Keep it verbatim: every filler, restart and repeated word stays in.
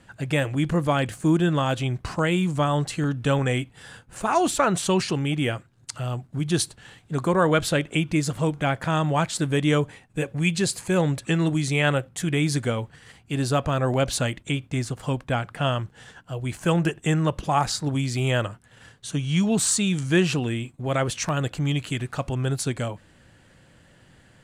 Again, we provide food and lodging. Pray, volunteer, donate. Follow us on social media. Uh, we just, you know, go to our website, eight days of hope dot com. Watch the video that we just filmed in Louisiana two days ago. It is up on our website, eight days of hope dot com. Uh, we filmed it in Laplace, Louisiana. So you will see visually what I was trying to communicate a couple of minutes ago.